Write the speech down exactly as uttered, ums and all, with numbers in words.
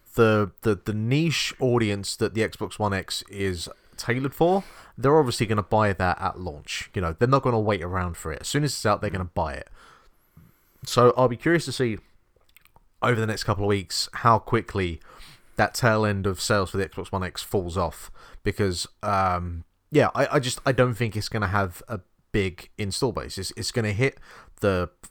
the the the niche audience that the Xbox One X is tailored for, they're obviously going to buy that at launch. You know, they're not going to wait around for it. As soon as it's out, they're going to buy it. So I'll be curious to see over the next couple of weeks how quickly that tail end of sales for the Xbox One X falls off, because um, yeah, I, I just I don't think it's going to have a big install base. It's, it's going to hit the